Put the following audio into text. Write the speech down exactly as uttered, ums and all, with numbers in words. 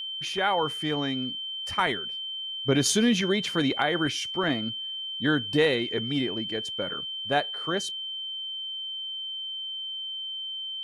shower feeling tired. But as soon as you reach for the Irish Spring, your day immediately gets better. That crisp